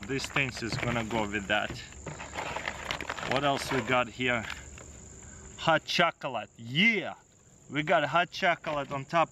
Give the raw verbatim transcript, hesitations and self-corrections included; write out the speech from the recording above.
This fence is gonna go with that. What else we got here? Hot chocolate. Yeah! We got hot chocolate on top